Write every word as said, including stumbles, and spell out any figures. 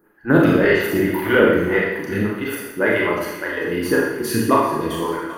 Nad ei täiesti rikub üleoldi meetmeid lennukist vägivaldselt välja viisijat, kes sealt lahkuda ei soovinud.